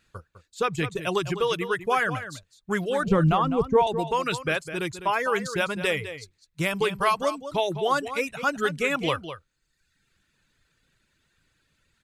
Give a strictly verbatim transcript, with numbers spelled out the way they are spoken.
Subject to eligibility requirements. Rewards are non-withdrawable bonus bets that expire in seven days. Gambling problem? Call one eight hundred gambler.